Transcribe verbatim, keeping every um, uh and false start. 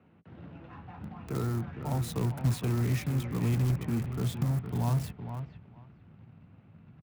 There are also considerations relating to personal philosophy.